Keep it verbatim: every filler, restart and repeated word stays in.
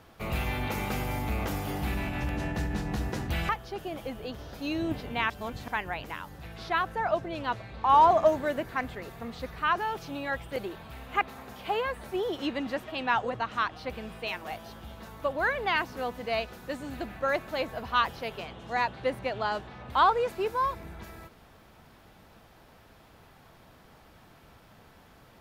Hot chicken is a huge national trend right now. Shops are opening up all over the country, from Chicago to New York City. Heck, K F C even just came out with a hot chicken sandwich. But we're in Nashville today. This is the birthplace of hot chicken. We're at Biscuit Love. All these people,